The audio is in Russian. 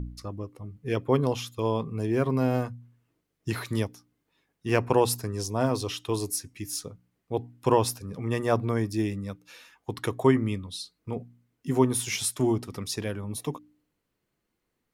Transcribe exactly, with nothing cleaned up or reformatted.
об этом. Я понял, что, наверное, их нет. Я просто не знаю, за что зацепиться. Вот просто не- у меня ни одной идеи нет. Вот какой минус? Ну, его не существует в этом сериале. Он настолько